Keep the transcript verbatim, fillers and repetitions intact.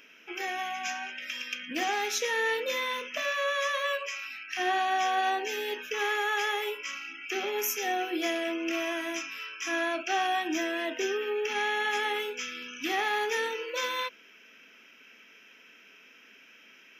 Ngasianya tang hamid fly tosau yang habang aduai ya lama